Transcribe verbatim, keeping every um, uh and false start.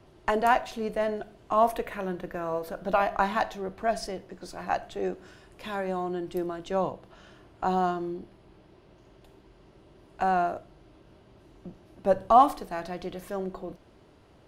And actually then after Calendar Girls, but I, I had to repress it because I had to carry on and do my job. Um, uh, but after that I did a film called